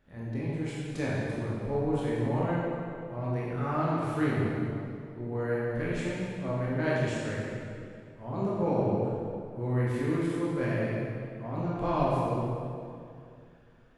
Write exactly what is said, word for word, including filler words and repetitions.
and dangerous death to impose a warrant on the armed freemen who were impatient of a magistrate, on the bold who refused to obey, on the powerful